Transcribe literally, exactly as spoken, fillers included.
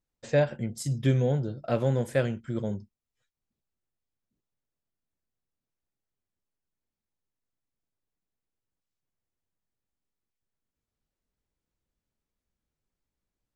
Faire une petite demande avant d'en faire une plus grande.